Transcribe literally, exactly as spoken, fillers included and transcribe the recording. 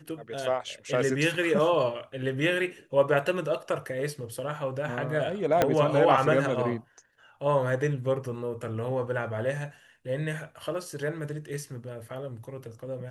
ما بتبقى بيدفعش، مش اللي عايز يدفع. بيغري اه اللي بيغري هو بيعتمد اكتر كاسم بصراحة، وده آه، حاجة اي لاعب هو يتمنى هو يلعب في ريال عملها. مدريد. اه اه ما هي دي برضه النقطة اللي هو بيلعب عليها، لأن خلاص ريال مدريد اسم بقى في عالم كرة القدم.